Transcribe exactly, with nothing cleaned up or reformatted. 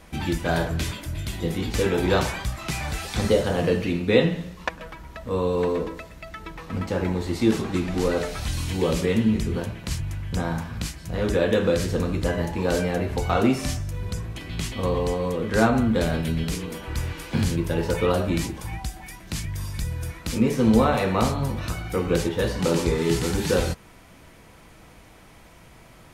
gitar. Jadi saya udah bilang nanti akan ada dream band, uh, mencari musisi untuk dibuat dua band gitu kan. Nah, saya udah ada bass sama gitarnya, tinggal nyari vokalis, uh, drum dan gitaris satu lagi gitu. Ini semua emang hak prerogatif saya sebagai produser.